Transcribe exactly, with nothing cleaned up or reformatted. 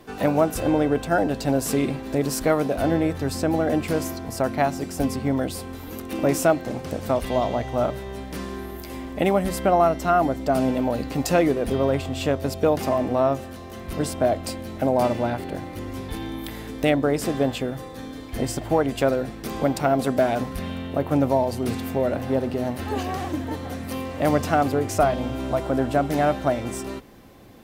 And once Emily returned to Tennessee, they discovered that underneath their similar interests and sarcastic sense of humor lay something that felt a lot like love. Anyone who spent a lot of time with Donnie and Emily can tell you that the relationship is built on love, respect, and a lot of laughter. They embrace adventure. They support each other when times are bad, like when the Vols lose to Florida yet again. And when times are exciting, like when they're jumping out of planes